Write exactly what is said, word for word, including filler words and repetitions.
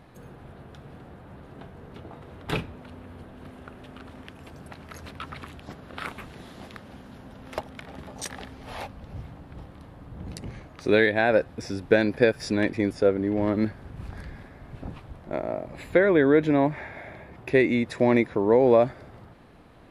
So there you have it. This is Ben Piff's nineteen seventy-one uh, fairly original K E twenty Corolla.